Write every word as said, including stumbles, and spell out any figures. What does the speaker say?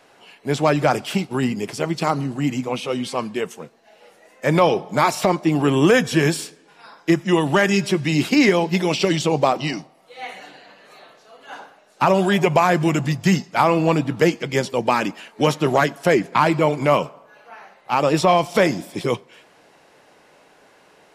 And that's why you got to keep reading it, because every time you read it, he's going to show you something different. And no, not something religious. If you're ready to be healed, he's going to show you something about you. I don't read the Bible to be deep. I don't want to debate against nobody. What's the right faith? I don't know. I don't, it's all faith. You know?